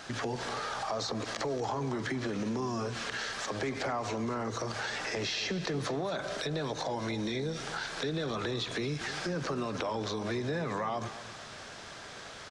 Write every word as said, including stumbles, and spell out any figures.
People are some poor, hungry people in the mud for big, powerful America and shoot them for what? They never called me nigger. They never lynched me. They never put no dogs on me. They never robbed.